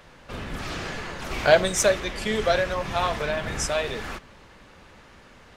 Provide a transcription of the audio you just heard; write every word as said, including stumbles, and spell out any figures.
I'm inside the cube. I don't know how, but I'm inside it.